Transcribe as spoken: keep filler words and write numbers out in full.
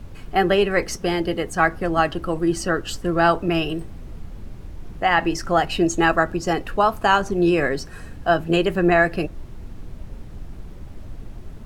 and later expanded its archaeological research throughout Maine. The Abbey's collections now represent twelve thousand years of Native American